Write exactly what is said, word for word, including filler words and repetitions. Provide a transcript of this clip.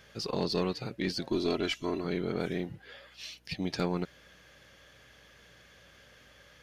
از آزار و تبعیض گزارش به آنهایی ببریم که میتوانند